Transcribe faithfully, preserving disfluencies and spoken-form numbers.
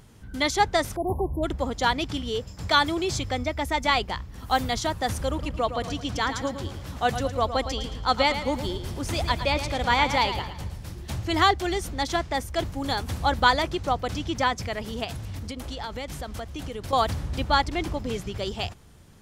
नशा तस्करों को चोट पहुंचाने के लिए कानूनी शिकंजा कसा जाएगा और नशा तस्करों की प्रॉपर्टी की जांच होगी और जो प्रॉपर्टी अवैध होगी उसे अटैच करवाया जाएगा। फिलहाल पुलिस नशा तस्कर पूनम और बाला की प्रॉपर्टी की जांच कर रही है, जिनकी अवैध संपत्ति की रिपोर्ट डिपार्टमेंट को भेज दी गई है।